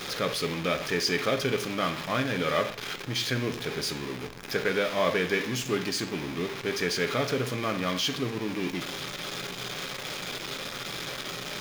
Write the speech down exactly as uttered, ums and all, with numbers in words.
kapsamında T S K tarafından Aynaylar Miştemur Tepesi vuruldu. Tepede A B D üst bölgesi bulundu ve T S K tarafından yanlışlıkla vurulduğu ilk